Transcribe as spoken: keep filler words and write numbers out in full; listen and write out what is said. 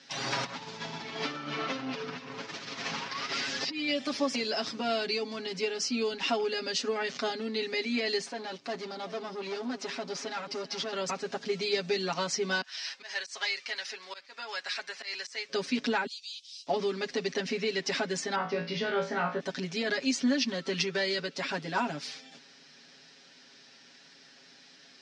في تفاصيل الأخبار، يوم دراسي حول مشروع قانون المالية للسنة القادمة نظمه اليوم اتحاد الصناعة والتجارة التقليدية بالعاصمة. ماهر الصغير كان في المواكبة وتحدث إلى السيد توفيق العليمي عضو المكتب التنفيذي لاتحاد الصناعة والتجارة والصناعة التقليدية رئيس لجنة الجباية باتحاد الأعراف.